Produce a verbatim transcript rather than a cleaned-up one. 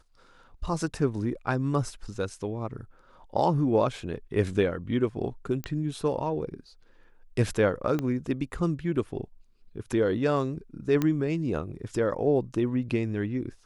Positively, I must possess the water. All who wash in it, if they are beautiful, continue so always. If they are ugly, they become beautiful. If they are young, they remain young. If they are old, they regain their youth.